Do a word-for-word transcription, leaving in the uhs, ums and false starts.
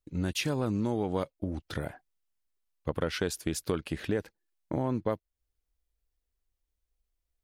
начало нового утра. По прошествии стольких лет он по